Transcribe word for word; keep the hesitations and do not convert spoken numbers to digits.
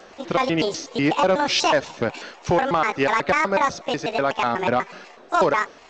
tra ministri erano chef formati alla Camera, spese della Camera. Ora